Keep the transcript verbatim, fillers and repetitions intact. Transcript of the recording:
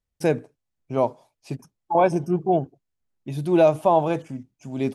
concept. Genre, c'est tout, ouais, c'est tout con. Et surtout, la fin, en vrai, tu, tu voulais